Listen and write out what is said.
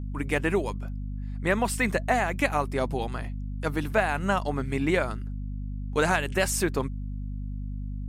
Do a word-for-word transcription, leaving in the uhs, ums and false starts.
och garderob. Men jag måste inte äga allt jag har på mig. Jag vill värna om miljön. Och det här är dessutom